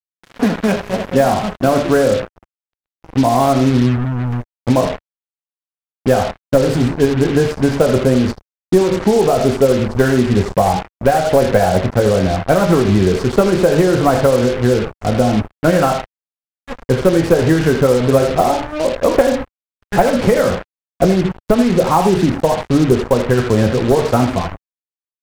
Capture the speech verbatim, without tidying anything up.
Yeah, now it's red. Come on, come up. Yeah, no, this is this this type of thing. You know what's cool about this though is it's very easy to spot. That's like bad. I can tell you right now. I don't have to review this. If somebody said, "Here's my code," here I'm done. No, you're not. If somebody said, "Here's your code," I'd be like, "Oh, okay." I don't care. I mean, somebody's obviously thought through this quite carefully, and if it works, I'm fine.